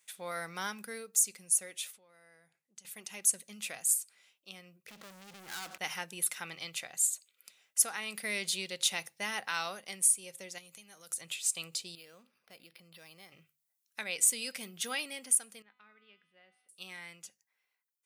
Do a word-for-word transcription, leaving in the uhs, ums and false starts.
For mom groups, you can search for different types of interests and people meeting up that have these common interests. So I encourage you to check that out and see if there's anything that looks interesting to you that you can join in. All right, so you can join into something that already exists and